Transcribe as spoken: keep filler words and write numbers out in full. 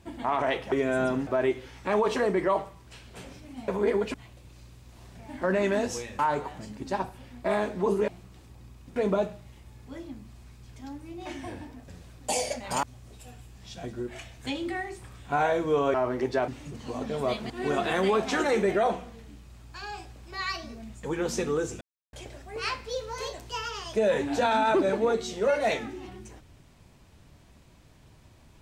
All right, um, buddy. And what's your name, big girl? Over here. What's your Her name is? I Quinn. Good job. And what's your name, bud? William. Tell him your name. Shy group. Singers. Hi, William. Good job. Welcome, welcome. Well, and what's your name, big girl? And we don't say to Elizabeth. Happy birthday. Good job. And what's your name?